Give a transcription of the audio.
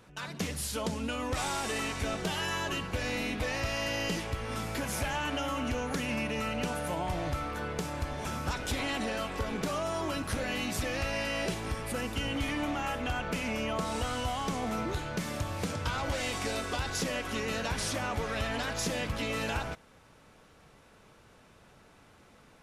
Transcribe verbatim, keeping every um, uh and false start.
I get so neurotic about it, baby, 'cause I know you're reading your phone. I can't help from going crazy, thinking you might not be all alone. I wake up, I check it, I shower and I check it, I